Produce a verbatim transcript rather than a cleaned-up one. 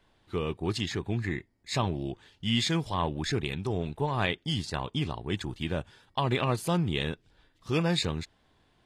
个国际社工日上午，以深化五社联动、关爱一小一老为主题的二零二三年河南省